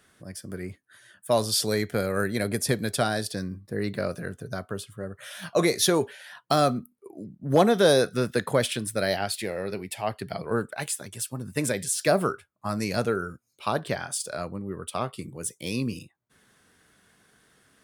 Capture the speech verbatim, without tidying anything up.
like somebody falls asleep or, you know, gets hypnotized, and there you go. They're, they're that person forever. Okay. So, um, one of the, the, the questions that I asked you, or that we talked about, or actually, I guess one of the things I discovered on the other podcast uh, when we were talking was Amy.